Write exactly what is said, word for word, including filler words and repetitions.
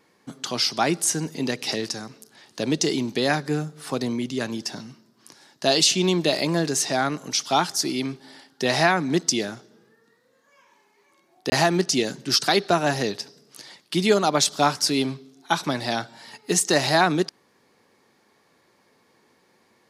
drosch Weizen in der Kälte, damit er ihn berge vor den Midianitern. Da erschien ihm der Engel des Herrn und sprach zu ihm, der Herr mit dir, der Herr mit dir, du streitbarer Held. Gideon aber sprach zu ihm, ach mein Herr, ist der Herr mit